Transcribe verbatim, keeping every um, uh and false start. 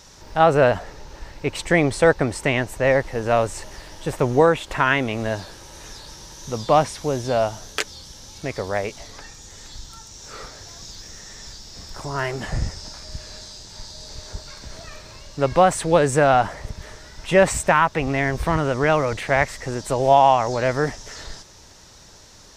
That was a extreme circumstance there, because I was just the worst timing. The the bus was uh make a right. Climb. The bus was uh just stopping there in front of the railroad tracks because it's a law or whatever.